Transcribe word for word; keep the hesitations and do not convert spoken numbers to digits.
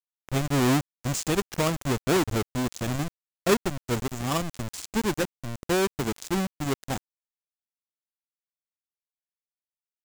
Kangaroo, instead of trying to avoid her fierce enemy, opened her little arms and stood erect and prepared to receive the attack.